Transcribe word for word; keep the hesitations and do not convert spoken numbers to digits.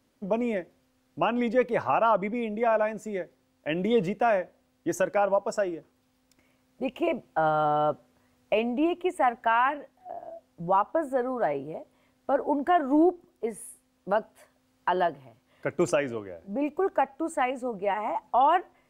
बनी है। मान लीजिए कि हारा अभी भी इंडिया अलायंस ही है, एनडीए जीता है, ये सरकार वापस आई है। देखिए, एनडीए की सरकार वापस जरूर आई है, पर उनका रूप इस वक्त अलग है, कट्टू साइज हो गया है, बिल्कुल कट्टू साइज हो गया है। और